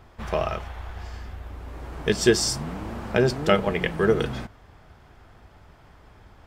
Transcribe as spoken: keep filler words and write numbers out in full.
five. It's just, I just don't want to get rid of it.